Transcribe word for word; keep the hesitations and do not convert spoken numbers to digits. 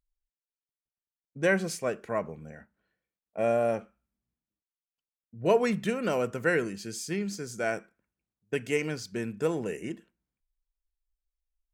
There's a slight problem there. Uh, what we do know at the very least, it seems is that the game has been delayed